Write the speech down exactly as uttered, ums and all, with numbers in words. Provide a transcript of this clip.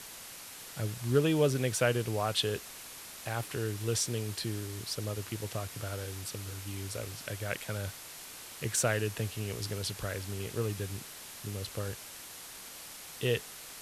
I really wasn't excited to watch it after listening to some other people talk about it and some reviews. I was I got kind of excited thinking it was going to surprise me. It really didn't, for the most part. It